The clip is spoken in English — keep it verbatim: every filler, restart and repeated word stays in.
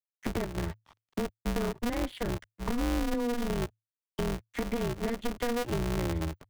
Together with the mentioned green leaf in today's legendary England.